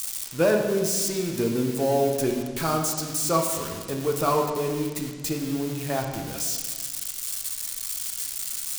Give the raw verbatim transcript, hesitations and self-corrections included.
Then we see them involved in constant suffering and without any continuing happiness.